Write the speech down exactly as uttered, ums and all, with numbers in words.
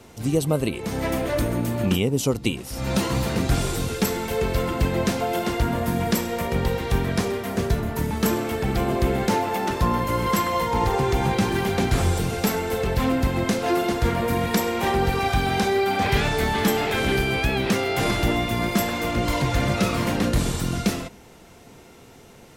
Días Madrid. Nieves Ortiz.